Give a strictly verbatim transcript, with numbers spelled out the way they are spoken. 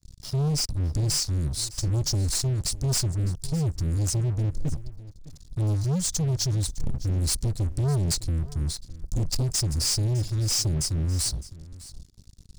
Highest and best use to which a so expressive character has ever been put, and the use to which it is put in respect of Byron's characters partakes of the same high sense and mercy.